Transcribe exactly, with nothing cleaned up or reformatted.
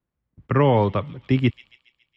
Prolta digit